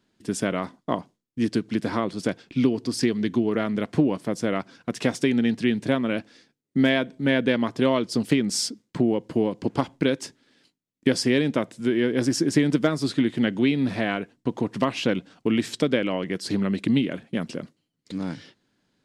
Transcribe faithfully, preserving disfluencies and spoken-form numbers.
lite så här, ja, gett upp lite halvt och säga, låt oss se om det går att ändra på, för att säga, att kasta in en interimtränare med, med det materialet som finns på, på, på pappret. Jag ser inte att jag ser inte vem som skulle kunna gå in här på kort varsel och lyfta det laget så himla mycket mer egentligen. Nej.